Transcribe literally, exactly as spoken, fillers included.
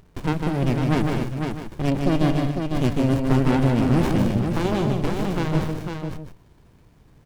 including taking